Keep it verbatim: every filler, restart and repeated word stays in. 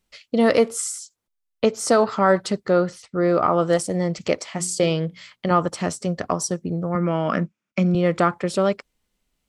you know, it's, it's so hard to go through all of this and then to get testing and all the testing to also be normal. And, and, you know, doctors are like,